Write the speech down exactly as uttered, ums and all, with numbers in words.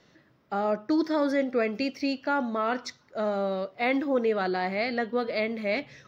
two thousand twenty three का मार्च and uh, होने वाला है, लगभग एंड है,